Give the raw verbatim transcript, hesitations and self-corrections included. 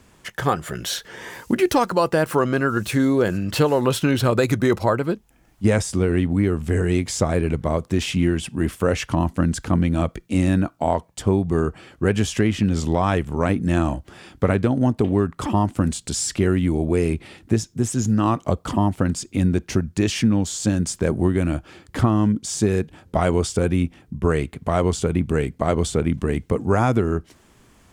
Conference. Would you talk about that for a minute or two and tell our listeners how they could be a part of it? Yes, Larry, we are very excited about this year's Refresh Conference coming up in October. Registration is live right now, but I don't want the word conference to scare you away. This this is not a conference in the traditional sense that we're going to come, sit, Bible study, break, Bible study, break, Bible study, break, but rather